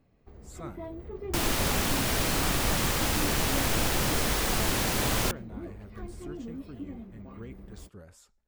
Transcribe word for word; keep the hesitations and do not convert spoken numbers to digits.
Son. Her and I have been searching for you in great distress.